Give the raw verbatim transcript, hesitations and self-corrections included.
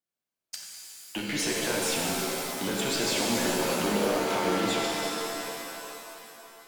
Depuis sa création, l'association met un dollars à travailler sur